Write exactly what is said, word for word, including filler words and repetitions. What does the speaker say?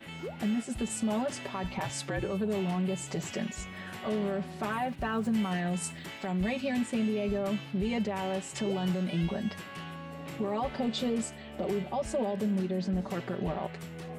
And this is the smallest podcast spread over the longest distance, over five thousand miles from right here in San Diego via Dallas to London, England. We're all coaches, but we've also all been leaders in the corporate world.